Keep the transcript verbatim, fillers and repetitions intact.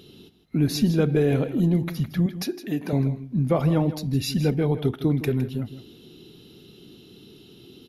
Le syllabaire inuktitut est une variante des syllabaires autochtones canadiens.